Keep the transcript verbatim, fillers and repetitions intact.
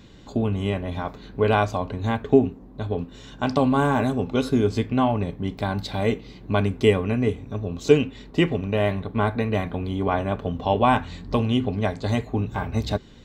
คู่นี้นะครับเวลา สองถึงห้า ทุ่มนะผมอันต่อมานะผมก็คือ Signal เนี่ยมีการใช้ Martingale นั่นเองนะผมซึ่งที่ผมแดงมาร์กแดงๆตรงนี้ไว้นะผมเพราะว่าตรงนี้ผมอยากจะให้คุณอ่านให้ชัด